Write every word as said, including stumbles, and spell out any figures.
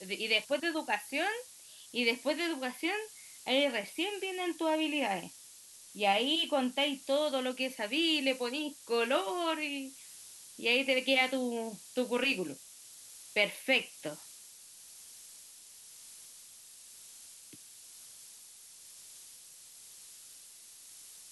y después de educación, y después de educación, ahí recién vienen tus habilidades. Y ahí contáis todo lo que sabí, le ponís color y, y ahí te queda tu, tu currículum. Perfecto.